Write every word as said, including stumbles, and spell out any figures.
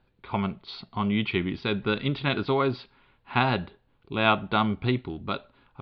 comments on YouTube. He said, the internet has always had loud, dumb people, but